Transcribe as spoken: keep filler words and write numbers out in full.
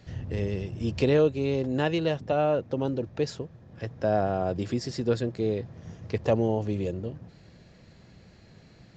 Eh, y creo que nadie le está tomando el peso a esta difícil situación que, que estamos viviendo.